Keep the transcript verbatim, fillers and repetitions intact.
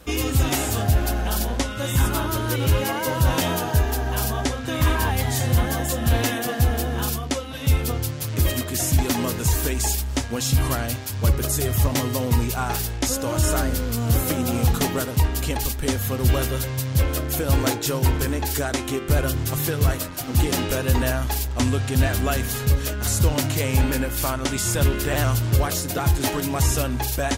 When she crying, wipe a tear from a lonely eye. Start sighing, Feeny and Coretta can't prepare for the weather. Feeling like Joe Bennett, gotta get better. I feel like I'm getting better now. I'm looking at life. A storm came and it finally settled down. Watch the doctors bring my son back.